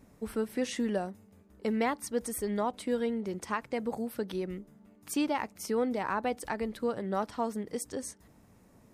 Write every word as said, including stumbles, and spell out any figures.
Berufe für Schüler. Im März wird es in Nordthüringen den Tag der Berufe geben. Ziel der Aktion der Arbeitsagentur in Nordhausen ist es,